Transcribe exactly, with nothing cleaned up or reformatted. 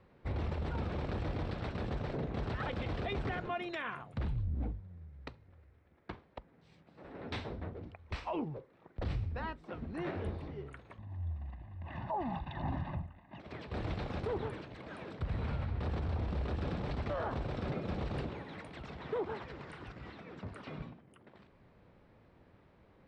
I can take that money now! Oh! That's some ninja shit! Oh!